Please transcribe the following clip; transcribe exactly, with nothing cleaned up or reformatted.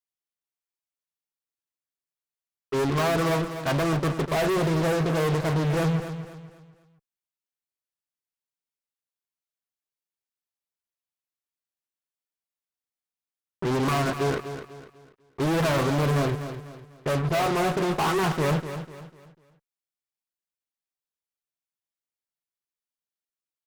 Ilmu kadang tutup aja tinggal itu kalau dekat hujan. Ilmu iya bener kan. Dan saya malah sering panas ya.